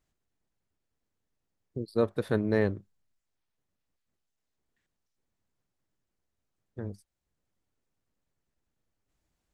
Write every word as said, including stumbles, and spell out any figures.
بالظبط فنان.